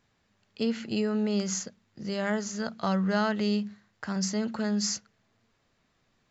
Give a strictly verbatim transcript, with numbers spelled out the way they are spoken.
If you miss, there's a really consequence.